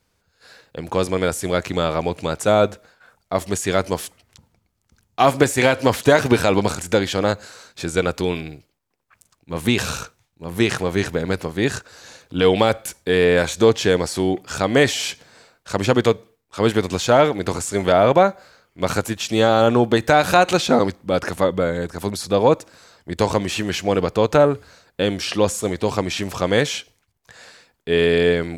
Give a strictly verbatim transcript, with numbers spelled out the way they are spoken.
הם כל הזמן מנסים רק עם הרמות מהצד, אף מסירת מפ... אף מסירת מפתח בכלל במחצית הראשונה, שזה נתון מביך, מביך, מביך, באמת מביך, לעומת אה, אשדוד שהם עשו חמש, חמישה ביתות, חמש ביתות לשער, מתוך עשרים וארבע, מחצית שנייה לנו ביתה אחת לשער, בהתקפה, בהתקפות מסודרות, מתוך חמישים ושמונה בטוטל, הם שלוש עשרה מתוך חמישים וחמש,